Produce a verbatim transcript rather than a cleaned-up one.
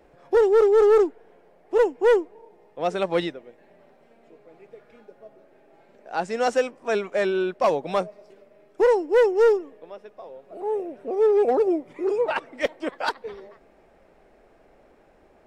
¡Uh, uh, uh, uh, uh, uh! Vamos a hacer los pollitos, pues. Suspendiste el kinder, papi. Así no hace el, el, el pavo, ¿cómo hace? Uh, uh, uh. ¿Cómo hace el pavo? Uh, uh, uh.